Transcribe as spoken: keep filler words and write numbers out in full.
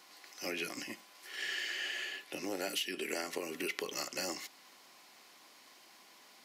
Oh, is that me? Don't know what that's the other half for. I've just put that down.